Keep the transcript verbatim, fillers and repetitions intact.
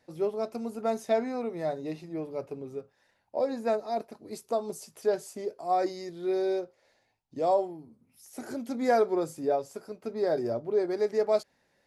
Yozgat'ımızı ben seviyorum yani. Yeşil Yozgat'ımızı. O yüzden artık bu İstanbul stresi ayrı. Ya sıkıntı bir yer burası ya. Sıkıntı bir yer ya. Buraya belediye baş